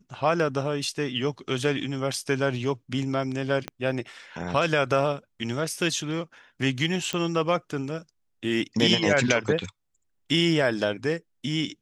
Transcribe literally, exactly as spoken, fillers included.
hala daha işte yok özel üniversiteler, yok bilmem neler, yani Evet. hala daha üniversite açılıyor ve günün sonunda baktığında e, iyi Mezuniyetim çok yerlerde kötü. iyi yerlerde iyi